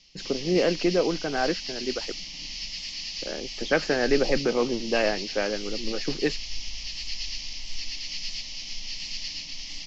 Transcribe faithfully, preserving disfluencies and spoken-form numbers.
سكورسيزي قال كده قلت انا عرفت انا ليه بحبه، اكتشفت انا ليه بحب الراجل ده يعني فعلا. ولما بشوف اسم